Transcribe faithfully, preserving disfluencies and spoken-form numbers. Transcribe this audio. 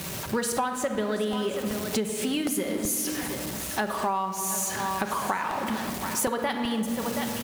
responsibility diffuses across a crowd. So what that means, so what that means